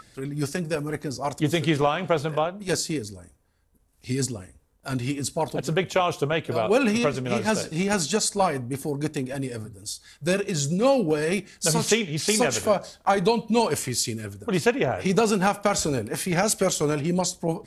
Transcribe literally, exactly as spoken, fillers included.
You think the Americans are... You think he's lying, President Biden? Yes, he is lying. He is lying. And he is part of... That's a big charge to make about uh, well, he, the President of the United has, States. He has just lied before getting any evidence. There is no way... No, such, he's seen, he's seen evidence. I don't know if he's seen evidence. Well, he said he has. He doesn't have personnel. If he has personnel, he must pro